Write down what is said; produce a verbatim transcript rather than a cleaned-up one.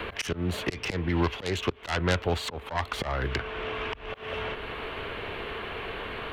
it can be replaced with dimethyl sulfoxide.